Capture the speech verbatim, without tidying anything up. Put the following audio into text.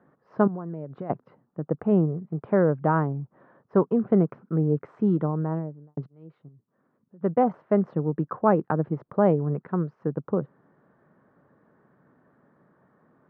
Someone may object that the pain and terror of dying so infinitely exceed all manner of imagination that the best fencer will be quite out of his play when it comes to the puss.